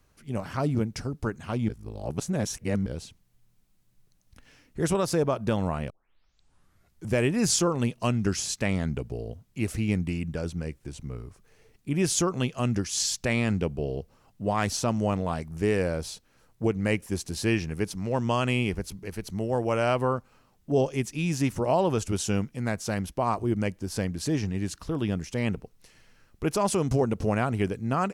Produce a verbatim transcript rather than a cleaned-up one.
you know, how you interpret and how you the law. Listen to this again. This. Here's what I'll say about Dylan Raiola. That it is certainly understandable if he indeed does make this move. It is certainly understandable why someone like this would make this decision. If it's more money, if it's if it's more whatever, well, it's easy for all of us to assume in that same spot we would make the same decision. It is clearly understandable. But it's also important to point out here that not